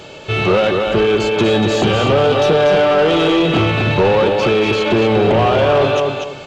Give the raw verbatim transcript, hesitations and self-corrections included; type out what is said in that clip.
Breakfast in cemetery, boy tasting wild.